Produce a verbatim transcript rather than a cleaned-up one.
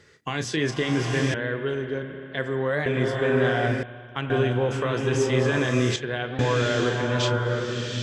Honestly, his game has been uh, really good everywhere, and he's been uh, unbelievable for us this season, and he should have more uh, recognition.